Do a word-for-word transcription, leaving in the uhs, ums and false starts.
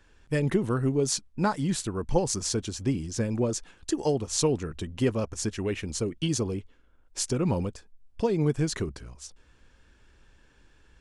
Vancouver, who was not used to repulses such as these and was too old a soldier to give up a situation so easily, stood a moment, playing with his coattails.